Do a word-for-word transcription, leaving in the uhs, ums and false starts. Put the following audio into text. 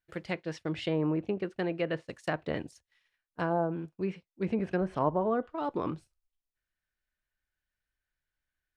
protect us from shame. We think it's going to get us acceptance. Um, we we think it's going to solve all our problems.